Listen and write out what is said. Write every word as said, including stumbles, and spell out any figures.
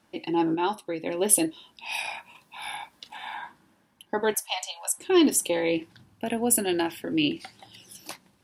and I'm a mouth breather. Listen. Herbert's panting was kind of scary, but it wasn't enough for me.